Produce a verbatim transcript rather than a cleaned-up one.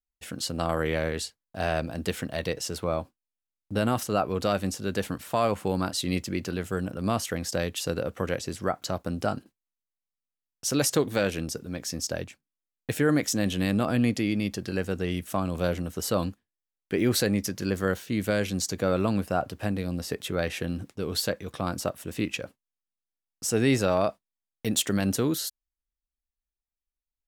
different scenarios, um, and different edits as well. Then after that, we'll dive into the different file formats you need to be delivering at the mastering stage so that a project is wrapped up and done. So let's talk versions at the mixing stage. If you're a mixing engineer, not only do you need to deliver the final version of the song, but you also need to deliver a few versions to go along with that depending on the situation that will set your clients up for the future. So these are instrumentals,